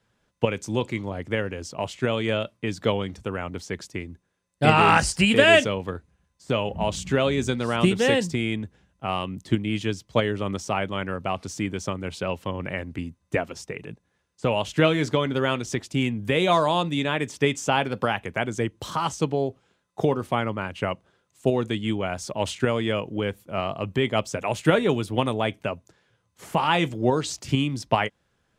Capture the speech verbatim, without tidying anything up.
but it's looking like, there it is, Australia is going to the round of sixteen. It ah, is, Steven! It is over. So Australia's in the round Steven. of sixteen. Um, Tunisia's players on the sideline are about to see this on their cell phone and be devastated. So Australia is going to the round of sixteen. They are on the United States side of the bracket. That is a possible quarterfinal matchup for the U S. Australia with uh, a big upset. Australia was one of like the five worst teams by